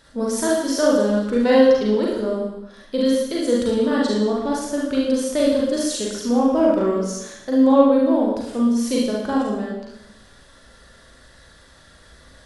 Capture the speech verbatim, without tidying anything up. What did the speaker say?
When self-disorder prevailed in Wicklow, it is easy to imagine what must have been the state of districts more barbarous and more remote from the seat of government.